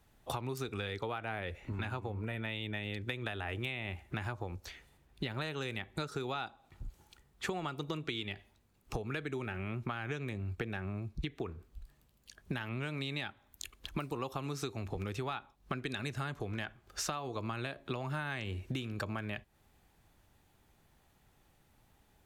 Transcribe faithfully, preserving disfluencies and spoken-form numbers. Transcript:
ความรู้สึกเลยก็ว่าได้นะครับผมในในในเร่งหลายๆแง่นะครับผมอย่างแรกเลยเนี่ยก็คือว่าช่วงประมาณต้นๆปีเนี่ยผมได้ไปดูหนังมาเรื่องนึงเป็นหนังญี่ปุ่นหนังเรื่องนี้เนี่ยมันปลดล็อกความรู้สึกของผมโดยที่ว่ามันเป็นหนังที่ทำให้ผมเนี่ยเศร้ากับมันและร้องไห้ดิ่งกับมันเนี่ย